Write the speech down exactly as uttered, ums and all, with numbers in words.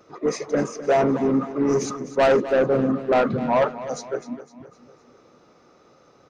Resistance can be increased by adding platinum or aspartate.